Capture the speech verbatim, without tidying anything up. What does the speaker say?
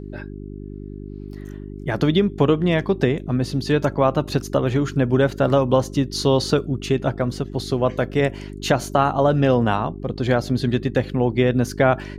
Já to vidím podobně jako ty a myslím si, že taková ta představa, že už nebude v této oblasti co se učit a kam se posouvat, tak je častá, ale mylná, protože já si myslím, že ty technologie dneska